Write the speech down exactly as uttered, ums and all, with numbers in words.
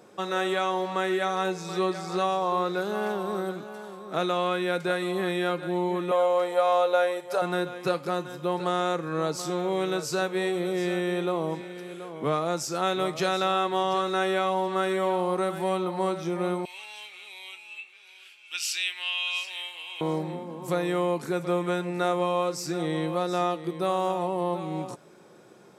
يوم يعز الظالم على يديه يقول يا ليتني اتخذت مع الرسول سبيلا وأسألك الأمان يوم يعرف المجرم بسيماهم فيؤخذ بالنواصي والأقدام